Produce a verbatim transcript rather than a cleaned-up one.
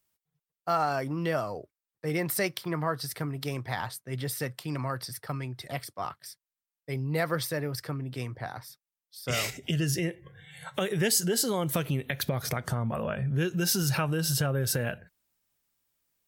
Uh, no. They didn't say Kingdom Hearts is coming to Game Pass. They just said Kingdom Hearts is coming to Xbox. They never said it was coming to Game Pass. So it is in uh, this. This is on fucking Xbox dot com, by the way. This, this is how this is how they say it.